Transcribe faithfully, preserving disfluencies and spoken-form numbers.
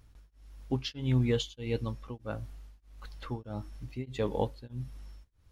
"Uczynił jeszcze jedną próbę, która, wiedział o tym."